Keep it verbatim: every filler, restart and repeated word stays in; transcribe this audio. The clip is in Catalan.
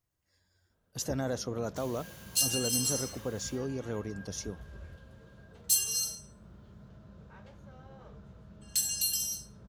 Estan ara sobre la taula els elements de recuperació i reorientació.